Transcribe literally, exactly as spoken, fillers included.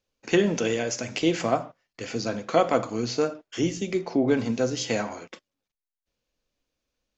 Pillendreher ist ein Käfer, der für seine Körpergröße riesige Kugeln hinter sich her rollt.